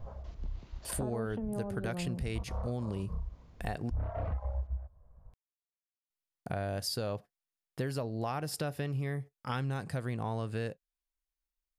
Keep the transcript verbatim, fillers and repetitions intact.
for the production page only at uh so there's a lot of stuff in here. I'm not covering all of it.